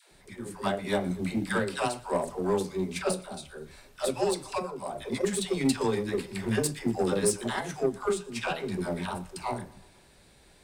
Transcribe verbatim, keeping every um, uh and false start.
leader from I B M, who beat Garry Kasparov, the world's leading chess master, as well as Cleverbot, an interesting utility that can convince people that it's an actual person chatting to them half the time.